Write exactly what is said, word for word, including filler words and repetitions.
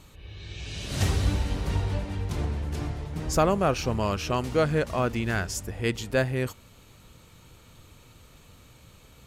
سلام بر شما. شامگاه آدینه است. هجده